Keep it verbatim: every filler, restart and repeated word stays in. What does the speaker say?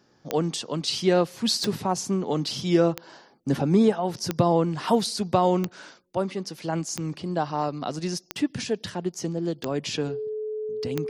und, und hier Fuß zu fassen und hier eine Familie aufzubauen, Haus zu bauen, Bäumchen zu pflanzen, Kinder haben. Also dieses typische, traditionelle deutsche Denken.